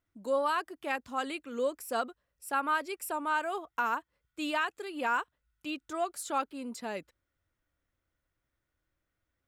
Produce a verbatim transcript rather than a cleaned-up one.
गोवाक कैथोलिक लोकसभ सामाजिक समारोह आ तियात्र या टीट्रोक शौकीन छथि।